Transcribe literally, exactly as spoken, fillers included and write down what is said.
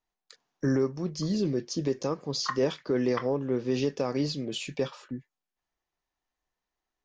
Le bouddhisme tibétain considère que les rendent le végétarisme superflu.